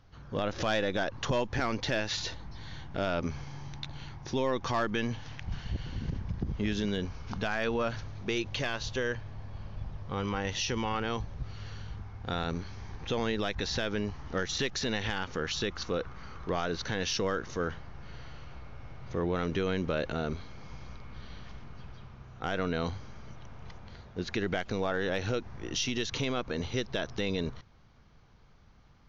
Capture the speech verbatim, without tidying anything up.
a lot of fight. I got twelve pound test, um, fluorocarbon, using the Daiwa bait caster on my Shimano. Um, it's only like a seven or six and a half or six foot rod. It's kind of short for for what I'm doing, but um, I don't know. Let's get her back in the water. I hooked. She just came up and hit that thing, and